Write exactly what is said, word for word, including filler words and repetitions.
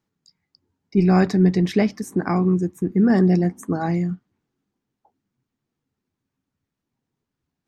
Die Leute mit den schlechtesten Augen sitzen immer in der letzten Reihe.